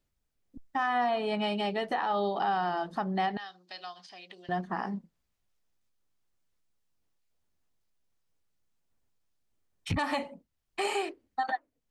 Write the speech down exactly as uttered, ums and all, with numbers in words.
ใช่ยังไงไงก็จะเอาเอ่อคำแนะนำไปลองใช้ดูนะคะใช่